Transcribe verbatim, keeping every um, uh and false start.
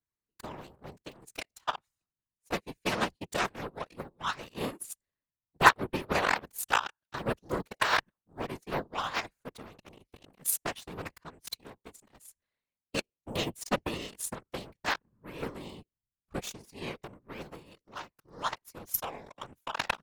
only when things get tough. So if you feel like you don't know what your why is, that would be where I would start. I would look at what is your why for doing anything, especially when it comes to your business. It needs to be something that really pushes you and really like lights your soul on fire.